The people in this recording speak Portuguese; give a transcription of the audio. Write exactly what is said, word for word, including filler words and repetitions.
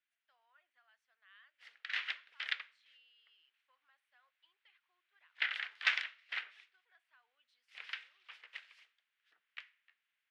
questões relacionadas de formação intercultural. Sobretudo na saúde, isso é muito